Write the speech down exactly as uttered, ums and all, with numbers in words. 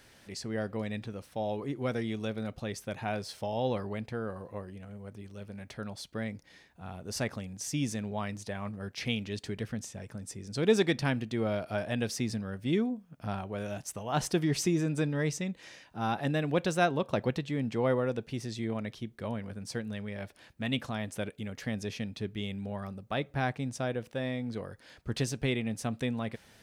So we are going into the fall, whether you live in a place that has fall or winter, or, or you know, whether you live in eternal spring, uh, the cycling season winds down or changes to a different cycling season. So it is a good time to do a, a end of season review, uh, whether that's the last of your seasons in racing. Uh, and then what does that look like? What did you enjoy? What are the pieces you want to keep going with? And certainly we have many clients that, you know, transition to being more on the bike packing side of things, or participating in something like